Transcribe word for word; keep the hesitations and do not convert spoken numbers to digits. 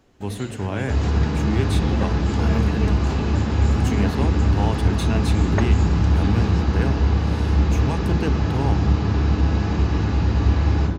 것을 좋아해 주위에 친구가 많은 편입니다. 그 중에서 더 절친한 친구들이 몇 명 있는데요. 중학교 때부터